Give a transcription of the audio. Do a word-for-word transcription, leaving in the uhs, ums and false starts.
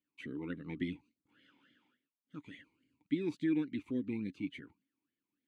Sure, whatever it may be. Okay. Be a student before being a teacher.